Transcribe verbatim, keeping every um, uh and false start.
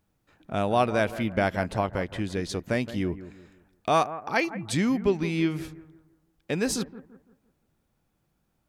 Uh, a lot of that feedback on Talkback Tuesday, so thank you. Uh, I do believe, and this is